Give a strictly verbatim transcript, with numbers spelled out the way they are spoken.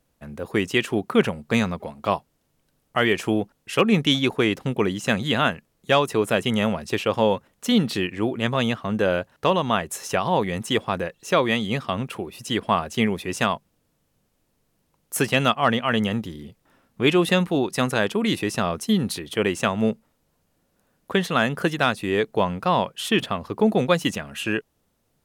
的会接触各种各样的广告。二月初，首领地议会通过了一项议案，要求在今年晚些时候禁止如联邦银行的 Dolomites 小澳元计划的校园银行储蓄计划进入学校。此前的二零二零年底，维州宣布将在州立学校禁止这类项目。昆士兰科技大学广告、市场和公共关系讲师